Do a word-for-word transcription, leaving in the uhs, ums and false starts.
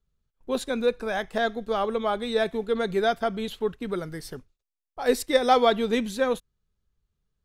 उसके अंदर क्रैक है, कोई प्रॉब्लम आ गई है क्योंकि मैं गिरा था बीस फुट की बुलंदी से। इसके अलावा जो रिब्स हैं